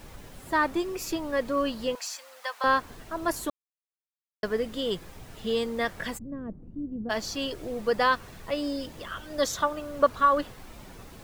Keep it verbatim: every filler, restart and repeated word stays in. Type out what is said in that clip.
ꯆꯥꯗꯤꯡꯁꯤꯡ ꯑꯗꯨ ꯌꯦꯡꯁꯤꯟꯗꯕ ꯑꯃꯁꯨꯡ ꯗꯕꯗꯒꯤ ꯍꯦꯟꯅ ꯈꯥꯖꯅꯥ ꯊꯤꯔꯤꯕ ꯑꯁꯤ ꯎꯕꯗ ꯑꯩ ꯌꯥꯝꯅ ꯁꯥꯎꯅꯤꯡꯕ ꯐꯥꯎꯏ꯫